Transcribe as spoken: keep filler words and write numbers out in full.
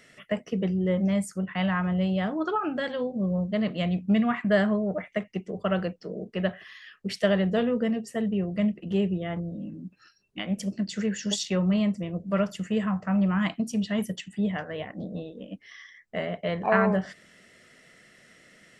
احتك بالناس والحياة العملية. وطبعا ده له جانب، يعني من واحدة هو احتكت وخرجت وكده واشتغلت، ده له جانب سلبي وجانب إيجابي يعني. يعني انت ممكن تشوفي وشوش يوميا انت مجبرة تشوفيها وتتعاملي معاها انت مش عايزة تشوفيها يعني. آه، القعدة اه